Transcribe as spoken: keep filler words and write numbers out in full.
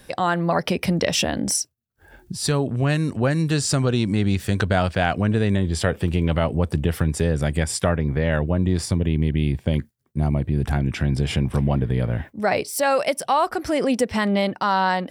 on market conditions. So when when does somebody maybe think about that? When do they need to start thinking about what the difference is? I guess starting there, when does somebody maybe think now might be the time to transition from one to the other? Right. So it's all completely dependent on